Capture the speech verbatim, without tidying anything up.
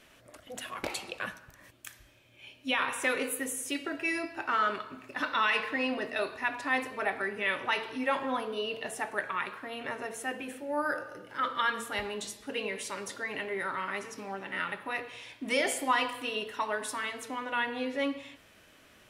and talk to you. Yeah, so it's the Supergoop um, eye cream with oat peptides, whatever, you know, like you don't really need a separate eye cream, as I've said before. Honestly, I mean, just putting your sunscreen under your eyes is more than adequate. This, like the Color Science one that I'm using,